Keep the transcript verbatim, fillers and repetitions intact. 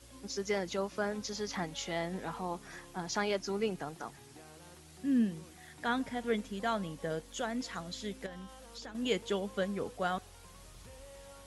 之间的纠纷、知识产权，然后呃商业租赁等等。嗯，刚刚 Catherine 提到你的专长是跟商业纠纷有关，